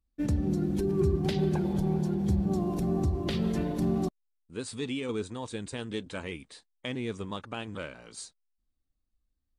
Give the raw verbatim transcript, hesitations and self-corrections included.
This video is not intended to hate any of the mukbangers.